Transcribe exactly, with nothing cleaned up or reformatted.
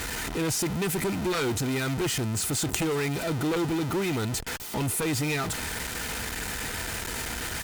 in a significant blow to the ambitions for securing a global agreement on phasing out